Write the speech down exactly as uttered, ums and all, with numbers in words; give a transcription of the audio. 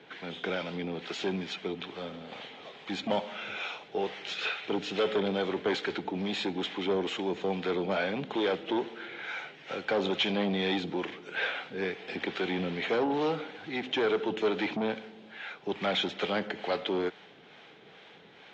в края на миналата седмица писмо от председателя на Европейската комисия госпожа Урсула фон дер Лайен, която казва, че нейният избор е Екатерина Михайлова, и вчера потвърдихме от наша страна, каквато е